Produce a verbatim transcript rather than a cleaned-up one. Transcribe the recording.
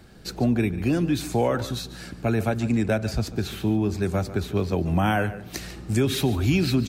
congregando esforços para levar a dignidade dessas pessoas, levar as pessoas ao mar, ver o sorriso